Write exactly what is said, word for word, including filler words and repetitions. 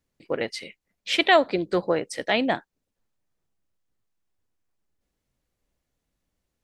করেছে, সেটাও কিন্তু হয়েছে, তাই না?